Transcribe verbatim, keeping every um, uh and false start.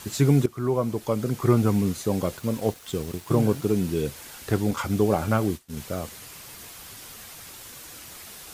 지금 이제 근로감독관들은 그런 전문성 같은 건 없죠. 그런 음. 것들은 이제 대부분 감독을 안 하고 있으니까